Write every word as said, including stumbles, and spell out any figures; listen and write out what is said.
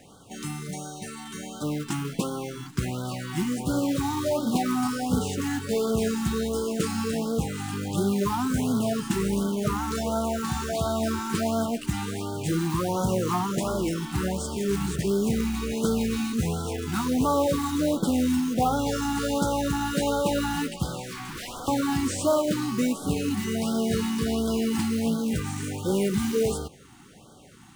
He's the Lord Shepherd, do I nothing lack? Do I lie in pastures green? No more looking back. My soul be feeding in His